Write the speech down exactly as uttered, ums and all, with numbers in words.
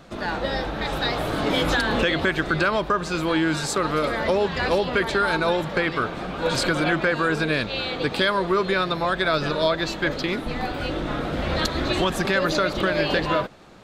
Take a picture. For demo purposes, we'll use sort of an old old picture and old paper, just because the new paper isn't in. The camera will be on the market as of August fifteenth. Once the camera starts printing, it takes about